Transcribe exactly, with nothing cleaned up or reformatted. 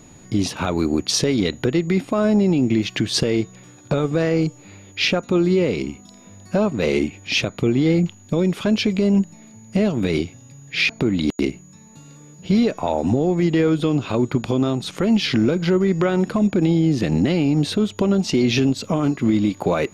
is how we would say it, but it'd be fine in English to say Hervé Chapelier, Hervé Chapelier, or in French again, Hervé Chapelier. Here are more videos on how to pronounce French luxury brand companies and names whose pronunciations aren't really quite